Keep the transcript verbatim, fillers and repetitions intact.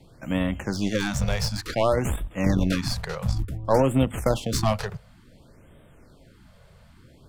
I mean, because he has the nicest cars and the nicest girls. I wasn't a professional soccer